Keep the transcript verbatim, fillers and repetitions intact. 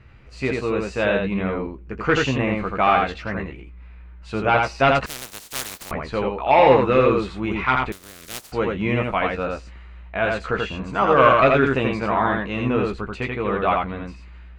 C S Lewis said, you know, the Christian name for God is Trinity. So that's that's the point. So all of those we have to. That's what unifies us as Christians. Now there are other things that aren't in those particular documents